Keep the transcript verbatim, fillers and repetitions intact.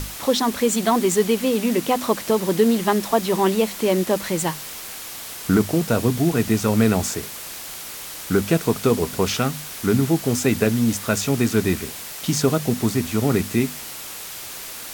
prochain président des E D V élu le quatre octobre deux mille vingt-trois durant l'I F T M Top Reza. Le compte à rebours est désormais lancé. Le quatre octobre prochain, le nouveau conseil d'administration des E D V, qui sera composé durant l'été,